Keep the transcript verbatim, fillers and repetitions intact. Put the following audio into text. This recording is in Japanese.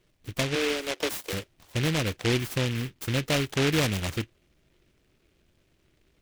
歌声を残して骨まで凍りそうに冷たい氷穴が降っ